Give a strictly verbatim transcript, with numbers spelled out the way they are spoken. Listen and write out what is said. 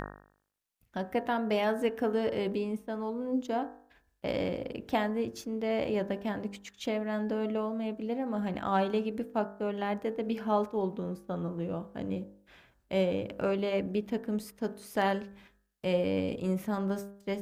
Hakikaten beyaz yakalı e, bir insan olunca e, kendi içinde ya da kendi küçük çevrende öyle olmayabilir ama hani aile gibi faktörlerde de bir halt olduğunu sanılıyor. Hani e, öyle bir takım statüsel e, insanda stres